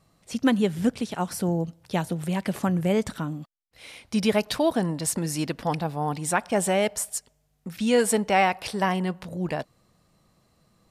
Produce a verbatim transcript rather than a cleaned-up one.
sieht man hier wirklich auch so, ja, so Werke von Weltrang. Die Direktorin des Musée de Pont-Aven, die sagt ja selbst, wir sind der kleine Bruder.